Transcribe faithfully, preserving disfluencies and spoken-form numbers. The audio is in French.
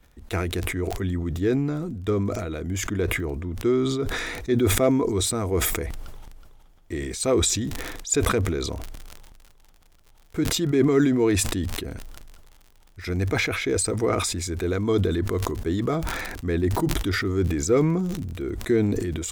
Caricatures hollywoodiennes d'hommes à la musculature douteuse et de femmes aux seins refaits. Et ça aussi, c'est très plaisant. Petit bémol humoristique. Je n'ai pas cherché à savoir si c'était la mode à l'époque aux Pays-Bas, mais les coupes de cheveux des hommes, de Keun et de